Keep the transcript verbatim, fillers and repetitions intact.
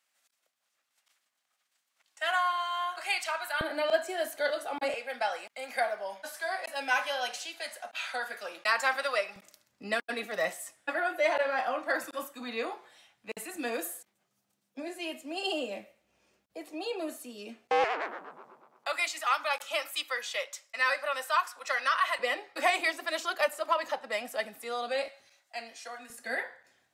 Ta-da! Okay, top is on. Now let's see how the skirt looks on my apron belly. Incredible. The skirt is immaculate. Like, she fits perfectly. Now time for the wig. No need for this. Everyone say hi to my own personal Scooby-Doo. This is Moose. Moosey, it's me. It's me, Moosey. Okay, she's on, but I can't see for shit. And now we put on the socks, which are not a headband. Okay, here's the finished look. I'd still probably cut the bangs so I can see a little bit and shorten the skirt.